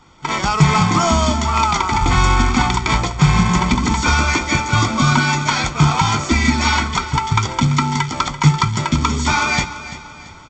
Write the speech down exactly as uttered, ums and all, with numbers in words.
Llegaron las bromas. Tú sabes que esto por acá es para vacilar. Tú sabes.